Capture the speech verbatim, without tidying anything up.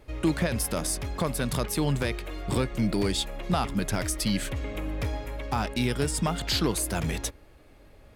Du kennst das. Konzentration weg, Rücken durch, Nachmittagstief. Aeris macht Schluss damit.